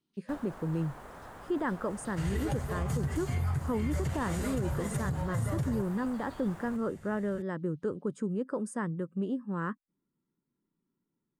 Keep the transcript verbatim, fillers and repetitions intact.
khác biệt của mình. Khi Đảng Cộng sản Mỹ được tái tổ chức, hầu như tất cả những người cộng sản mà suốt nhiều năm đã từng ca ngợi Brother là biểu tượng của chủ nghĩa cộng sản được Mỹ hóa.